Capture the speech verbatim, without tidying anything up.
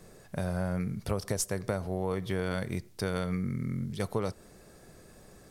podcastekben, hogy itt gyakorlatilag